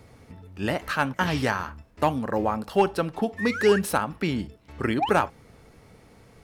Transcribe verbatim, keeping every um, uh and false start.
และทางอาญาต้องระวังโทษจำคุกไม่เกินสามปีหรือปรับ